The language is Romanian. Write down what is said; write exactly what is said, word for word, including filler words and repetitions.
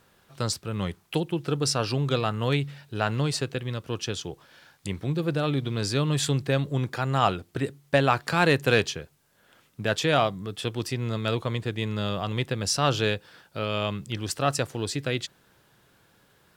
înspre noi. Totul trebuie să ajungă la noi, la noi se termină procesul. Din punct de vedere al lui Dumnezeu, noi suntem un canal pe la care trece. De aceea, cel puțin mi-aduc aminte din anumite mesaje, uh, ilustrația folosită aici